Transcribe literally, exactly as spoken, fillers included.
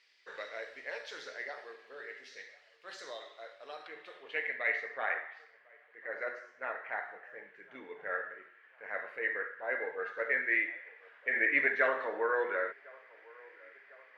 But uh, the answers that I got were very interesting. First of all, uh, a lot of people took, were taken by surprise, because that's not a Catholic thing to do, apparently, to have a favorite Bible verse. But in the in the evangelical world, uh,